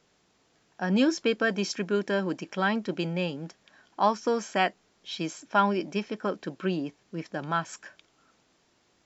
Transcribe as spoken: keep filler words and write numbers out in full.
a newspaper distributor who declined to be named also said she's found it difficult to breathe with the mask